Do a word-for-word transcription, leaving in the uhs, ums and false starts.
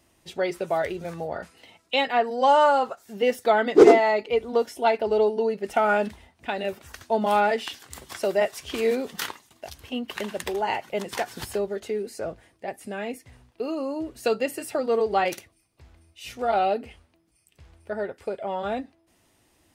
Just raise the bar even more. And I love this garment bag. It looks like a little Louis Vuitton kind of homage. So that's cute. The pink and the black. And it's got some silver too. So that's nice. Ooh. So this is her little like shrug for her to put on.